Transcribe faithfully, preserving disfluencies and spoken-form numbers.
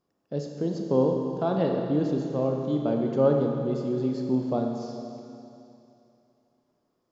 As principal, Tan had abused his authority by withdrawing and misusing school funds